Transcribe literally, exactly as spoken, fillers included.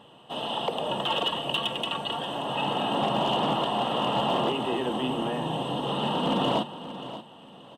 Hate to hit a beaten man.